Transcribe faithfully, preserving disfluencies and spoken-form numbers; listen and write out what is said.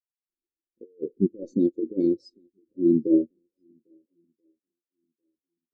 compressed natural gas, and uh,